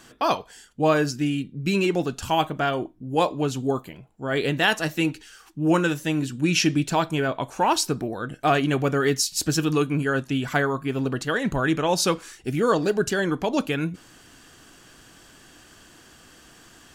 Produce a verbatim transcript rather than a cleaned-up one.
Oh, was the being able to talk about what was working, right? And that's, I think, one of the things we should be talking about across the board, uh, you know, whether it's specifically looking here at the hierarchy of the Libertarian Party, but also if you're a Libertarian Republican,